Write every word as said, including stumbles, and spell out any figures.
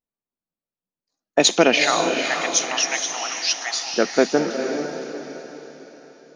És per això que aquests són els únics números que s'interpreten